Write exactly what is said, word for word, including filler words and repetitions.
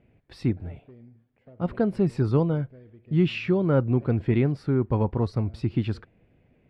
в Сидней. А в конце сезона еще на одну конференцию по вопросам психического